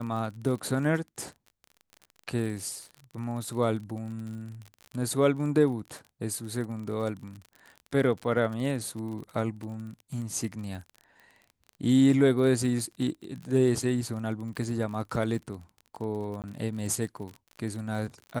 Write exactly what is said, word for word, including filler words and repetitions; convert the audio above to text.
llama Dogs on Earth, que es como su álbum, no es su álbum debut, es su segundo álbum, pero para mí es su álbum insignia. Y luego de ese, hiz- y- de ese hizo un álbum que se llama Caleto con M. Seco, que es un al-